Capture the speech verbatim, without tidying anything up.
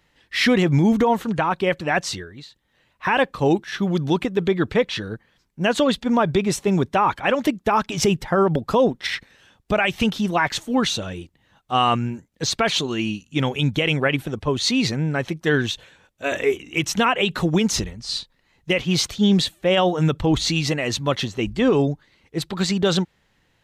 should have moved on from Doc after that series, had a coach who would look at the bigger picture, and that's always been my biggest thing with Doc. I don't think Doc is a terrible coach, but I think he lacks foresight, um, especially, you know, in getting ready for the postseason. And I think there's, uh, it's not a coincidence that his teams fail in the postseason as much as they do. It's because he doesn't